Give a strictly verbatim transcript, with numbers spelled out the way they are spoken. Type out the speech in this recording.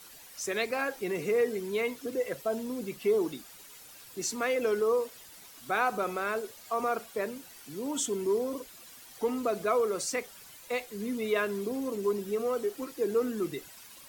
Sénégal ina heewi ñeeñɗuɓe e fannuuji keewɗi. Ismaïla Lo, Baba Maal, Omar Pène, Youssou Ndour, Kumba Gawlo Seck e Wiwiane Ndour ngoni yimooɓe ɓurɓe lollude.